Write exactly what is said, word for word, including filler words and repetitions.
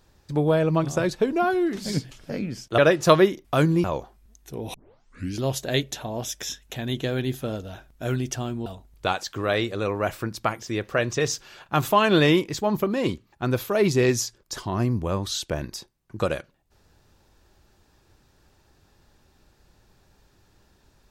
A whale amongst oh. those? Who knows? Who knows? Got it, Tommy? Only oh. oh. He's lost eight tasks. Can he go any further? Only time will tell. That's great. A little reference back to The Apprentice. And finally, it's one for me. And the phrase is, time well spent. Got it.